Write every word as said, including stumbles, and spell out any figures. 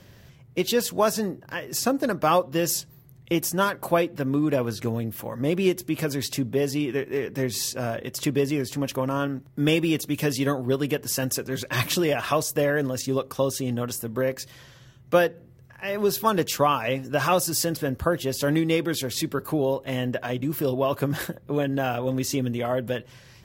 it just wasn't – something about this, it's not quite the mood I was going for. Maybe it's because there's too busy. There, there's uh, it's too busy. There's too much going on. Maybe it's because you don't really get the sense that there's actually a house there unless you look closely and notice the bricks. But it was fun to try. The house has since been purchased. Our new neighbors are super cool, and I do feel welcome when uh, when we see them in the yard. But